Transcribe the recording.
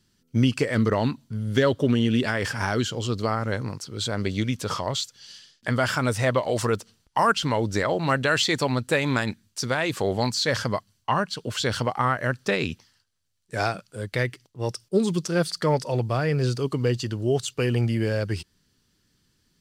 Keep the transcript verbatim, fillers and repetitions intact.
Mieke en Bram, welkom in jullie eigen huis als het ware. Want we zijn bij jullie te gast. En wij gaan het hebben over het artsmodel. Maar daar zit al meteen mijn twijfel. Want zeggen we arts of zeggen we A R T? Ja, uh, kijk, wat ons betreft kan het allebei. En is het ook een beetje de woordspeling die we hebben.